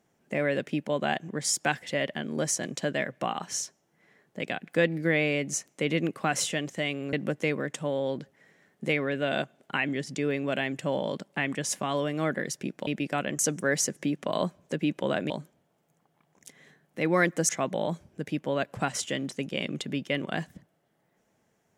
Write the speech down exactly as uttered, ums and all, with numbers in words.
They were the people that respected and listened to their boss. They got good grades. They didn't question things, did what they were told. They were the, I'm just doing what I'm told. I'm just following orders people. Maybe got in subversive people, the people that made. They weren't the trouble, the people that questioned the game to begin with.